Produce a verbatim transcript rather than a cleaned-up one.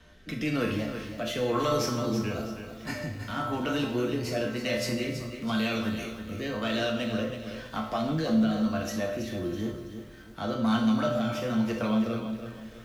കിട്ടിയെന്ന് വരില്ല, പക്ഷെ ഉള്ളത് സിനിമ കുട്ടികളാണ്. ആ കൂട്ടത്തിൽ പോലും ശരത്തിൻ്റെ അച്ഛൻ്റെ മലയാളത്തിൻ്റെ ഇത് വയലാറിനെ കൂടെ ആ പങ്ക് എന്താണെന്ന് മനസ്സിലാക്കി ചോദിച്ച് അത് നമ്മുടെ ഭാഷയെ നമുക്ക് ഇത്രമാത്രം